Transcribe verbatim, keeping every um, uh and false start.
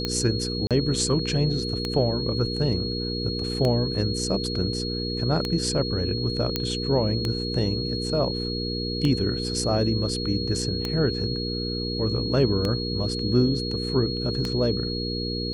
since labor so changes the form of a thing that the form and substance cannot be separated without destroying the thing itself. Either society must be disinherited, or the laborer must lose the fruit of his labor.